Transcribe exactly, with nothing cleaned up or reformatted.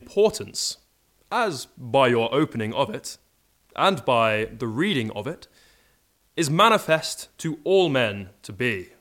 importance, as by your opening of it, and by the reading of it, is manifest to all men to be.